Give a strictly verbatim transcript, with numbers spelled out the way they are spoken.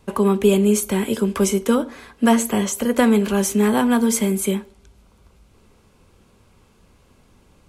Com a pianista i compositor, va estar estretament relacionada amb la docència.